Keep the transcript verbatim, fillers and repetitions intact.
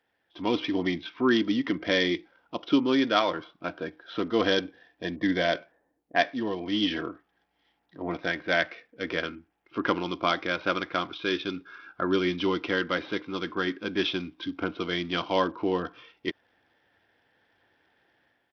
To most people means free, but you can pay up to a million dollars, I think. So go ahead and do that at your leisure. I want to thank Zach again for coming on the podcast, having a conversation. I really enjoy Carried by Six, another great addition to Pennsylvania hardcore.